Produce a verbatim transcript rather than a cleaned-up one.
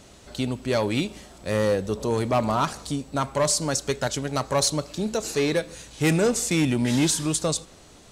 aqui no Piauí, é, doutor Ribamar, que na próxima expectativa, na próxima quinta-feira, Renan Filho, ministro dos Transportes,